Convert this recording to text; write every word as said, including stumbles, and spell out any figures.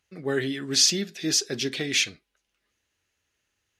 where he received his education.